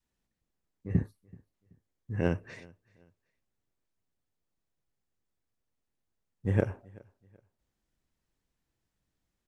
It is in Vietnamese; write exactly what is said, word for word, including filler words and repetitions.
Dạ. Dạ.